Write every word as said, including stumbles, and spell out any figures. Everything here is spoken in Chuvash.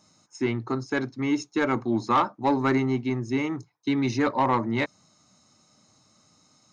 Сен концертмейстерӗ пулса, вӑл варенекенсен темиҫе ӑрӑвне